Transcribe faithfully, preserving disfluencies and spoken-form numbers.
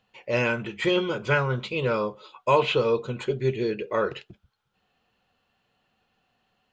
And Jim Valentino also contributed art.